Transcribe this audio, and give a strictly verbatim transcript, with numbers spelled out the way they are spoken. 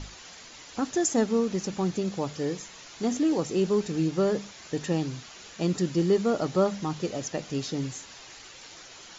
After several disappointing quarters, Nestlé was able to revert the trend and to deliver above market expectations.